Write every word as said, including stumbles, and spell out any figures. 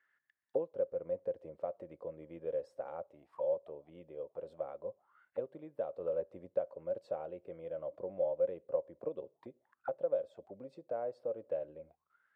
Oltre a permetterti infatti di condividere stati, foto, video per svago, è utilizzato dalle attività commerciali che mirano a promuovere i propri prodotti attraverso pubblicità e storytelling.